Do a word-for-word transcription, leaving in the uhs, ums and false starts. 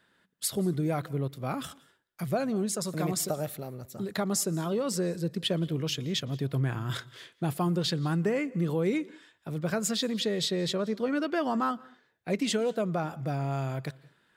סכום מדויק ולא טווח, אבל אני ממליץ לעשות כמה... אני מצטרף להמלצה. כמה סנריו, זה, זה טיפ שהאמת הוא לא שלי, שמעתי אותו מה, מהפאונדר של מאנדיי, מרועי, אבל באחד הסשנים ששמעתי את רועי מדבר, הוא אמר, הייתי שואל אותם ב... ב